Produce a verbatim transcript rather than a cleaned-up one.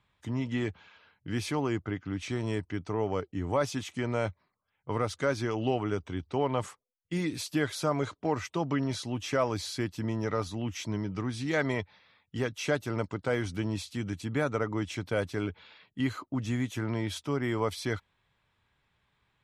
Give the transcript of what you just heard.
книги «Веселые приключения Петрова и Васечкина», в рассказе «Ловля тритонов», и с тех самых пор, что бы ни случалось с этими неразлучными друзьями, я тщательно пытаюсь донести до тебя, дорогой читатель, их удивительные истории во всех